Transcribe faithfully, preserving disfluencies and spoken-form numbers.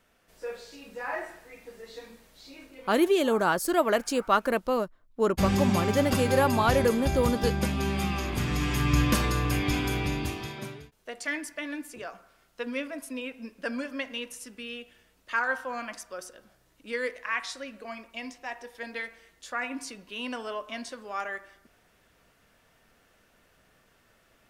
அறிவியலோட அசுர வளர்ச்சியை பாக்குறப்ப ஒரு பக்கம் மனிதனுக்கு எதிரா மாறிடும்னு தோணுது. The turn, spin and seal. The movements need the movement needs to be powerful and explosive. You're actually going into that defender trying to gain a little inch of water.